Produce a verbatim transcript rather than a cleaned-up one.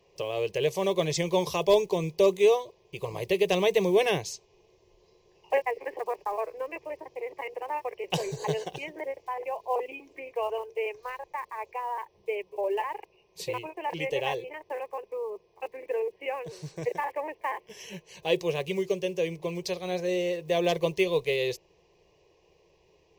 Otro lado del teléfono, conexión con Japón, con Tokio y con Maite. ¿Qué tal, Maite? Muy buenas. Hola, Alfonso, por favor, no me puedes hacer esta entrada porque estoy a los pies del Estadio Olímpico, donde Marta acaba de volar. Sí, literal. Solo con tu, con tu introducción. ¿Qué tal? ¿Cómo estás? Ay, pues aquí muy contento y con muchas ganas de, de hablar contigo, que